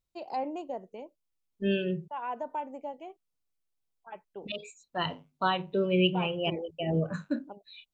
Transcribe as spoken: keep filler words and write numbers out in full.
And नहीं करते हम्म तो आधा पार्ट दिखा के part two. Next part part two में दिखाएंगे आगे क्या हुआ। अब